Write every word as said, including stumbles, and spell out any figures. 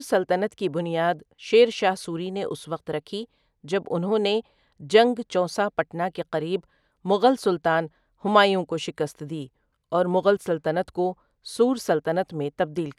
سلطنت کی بنیاد شیر شاہ سوری نے اس وقت رکھی جب انہوں نے جنگ چونسا پٹنہ کے قریب مغل سلطان ہمایوں کو شکست دی اور مغل سلطنت کو سور سلطنت میں تبدیل